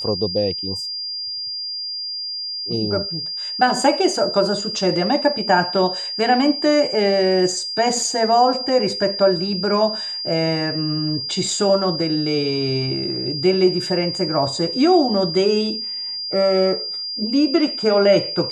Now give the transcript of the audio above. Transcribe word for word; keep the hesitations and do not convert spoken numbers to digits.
Frodo Baggins. Ho E capito. Ma sai che so- cosa succede? A me è capitato veramente eh, spesse volte rispetto al libro ehm, ci sono delle, delle differenze grosse. Io uno dei eh, libri che ho letto